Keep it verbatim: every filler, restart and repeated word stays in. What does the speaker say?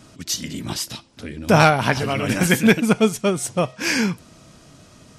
うち入りましたというのが始まるんですね。そうそうそう。